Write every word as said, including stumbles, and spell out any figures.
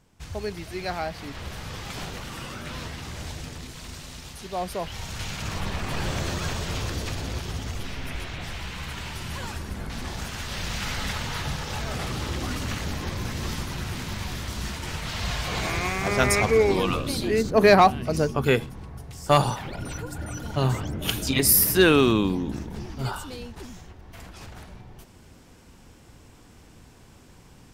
后面几只应该还行。自爆兽。 好像差不多了。OK， 好，完成。OK， 啊啊，结束啊。